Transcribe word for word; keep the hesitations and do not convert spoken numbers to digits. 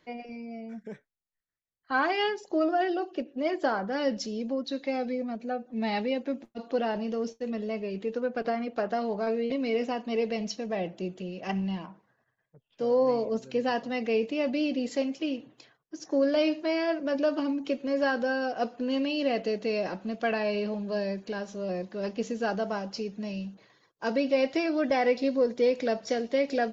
ए, हाँ यार, स्कूल वाले लोग कितने ज्यादा अजीब हो चुके हैं अभी। मतलब मैं भी अभी बहुत पुरानी दोस्त से मिलने गई थी, तुम्हें पता नहीं, पता होगा भी नहीं, मेरे साथ मेरे बेंच पे बैठती थी अन्या। तो अच्छा, नहीं मुझे उसके नहीं साथ पता। मैं गई थी अभी रिसेंटली। स्कूल लाइफ में यार, मतलब हम कितने ज्यादा अपने में ही रहते थे, अपने पढ़ाई, होमवर्क, क्लास वर्क, किसी से ज्यादा बातचीत नहीं। अभी गए थे, वो डायरेक्टली बोलते हैं क्लब चलते हैं, क्लब